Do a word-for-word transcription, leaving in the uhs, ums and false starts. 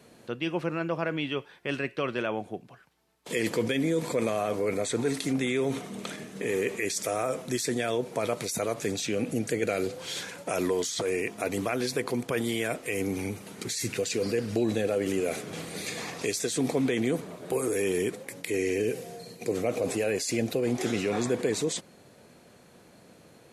Don Diego Fernando Jaramillo, el rector de la von Humboldt. El convenio con la Gobernación del Quindío eh, está diseñado para prestar atención integral a los eh, animales de compañía en pues, situación de vulnerabilidad. Este es un convenio eh, que por una cuantía de ciento veinte millones de pesos